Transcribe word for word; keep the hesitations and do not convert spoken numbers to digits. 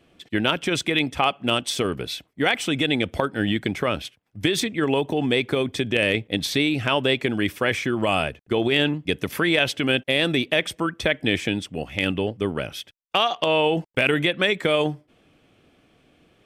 You're not just getting top-notch service. You're actually getting a partner you can trust. Visit your local Maaco today and see how they can refresh your ride. Go in, get the free estimate, and the expert technicians will handle the rest. Uh-oh, better get Maaco.